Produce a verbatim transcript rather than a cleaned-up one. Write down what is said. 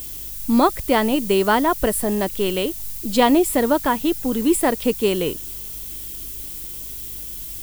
मग त्याने देवाला प्रसन्न केले, ज्याने सर्व काही पूर्वीसारखे केले.